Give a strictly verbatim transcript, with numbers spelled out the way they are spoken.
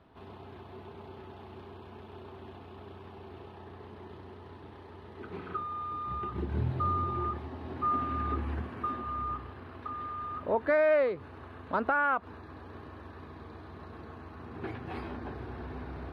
Oke, mantap.